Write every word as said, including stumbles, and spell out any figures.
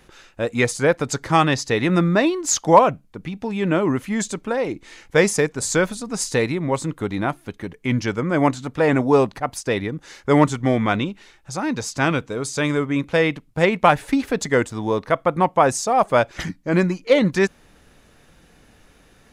uh, yesterday at the Tsakane Stadium. The main squad, the people you know, refused to play. They said the surface of the stadium wasn't good enough. It could injure them. They wanted to play in a World Cup stadium. They wanted more money. As I understand it, they were saying they were being played, paid by FIFA to go to the World Cup, but not by SAFA. And in the end...